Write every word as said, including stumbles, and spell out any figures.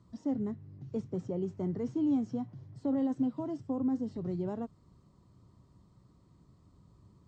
Serna, especialista en resiliencia, sobre las mejores formas de sobrellevar la